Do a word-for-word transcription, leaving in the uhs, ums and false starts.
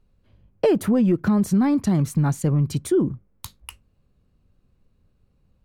eight wey you count nine times na seventy-two.